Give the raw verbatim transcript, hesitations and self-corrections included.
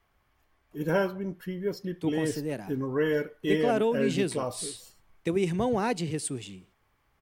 It has been previously placed in rare A M L D classes. Declarou-lhe Jesus: teu irmão há de ressurgir.